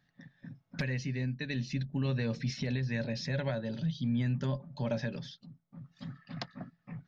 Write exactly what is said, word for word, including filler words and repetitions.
Presidente del Círculo de Oficiales de Reserva del Regimiento Coraceros.